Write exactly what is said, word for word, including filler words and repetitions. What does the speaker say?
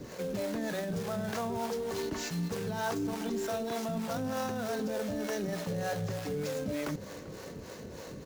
primer hermano, la sonrisa de mamá al verme deletrear.